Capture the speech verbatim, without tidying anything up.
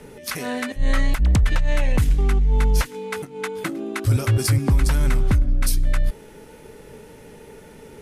Pull up the thing, gon' turn up.